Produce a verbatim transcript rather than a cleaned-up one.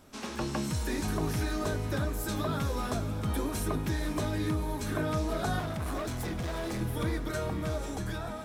Ты кружила, танцевала, душу ты мою украла, хоть тебя и выбрал наугад.